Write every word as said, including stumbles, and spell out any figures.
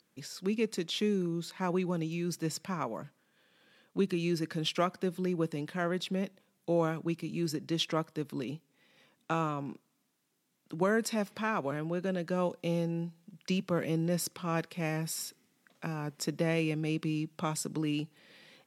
We get to choose how we want to use this power. We could use it constructively with encouragement, or we could use it destructively. Um, words have power, and we're going to go in deeper in this podcast uh, today and maybe possibly